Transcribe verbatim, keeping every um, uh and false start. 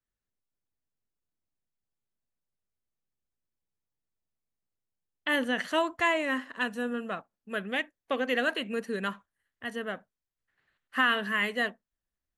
อาจจะเข้าใกล้นะอาจจะมันแบบเหมือนแม่ปกติแล้วก็ติดมือถือเนาะอาจจะแบบห่างหายจาก